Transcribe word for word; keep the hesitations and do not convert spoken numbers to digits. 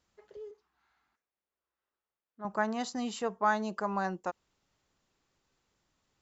ну конечно еще паника ментов